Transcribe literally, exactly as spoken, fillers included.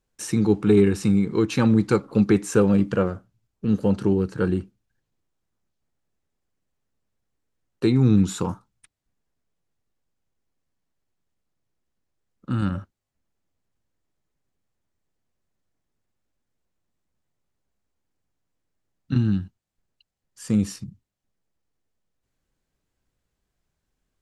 single player, assim, ou tinha muita competição aí pra um contra o outro ali? Tem um só. Ah, hum, sim, sim.